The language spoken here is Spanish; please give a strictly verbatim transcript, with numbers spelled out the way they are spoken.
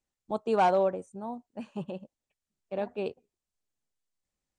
motivadores, ¿no? Creo que